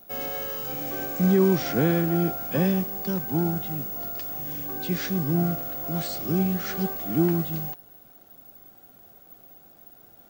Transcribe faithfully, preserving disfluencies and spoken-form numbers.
Неужели это будет? Тишину услышат люди.